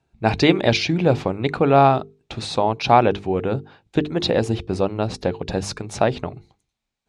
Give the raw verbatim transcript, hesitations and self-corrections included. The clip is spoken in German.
Nachdem er Schüler von Nicolas Toussaint Charlet wurde, widmete er sich besonders der grotesken Zeichnung.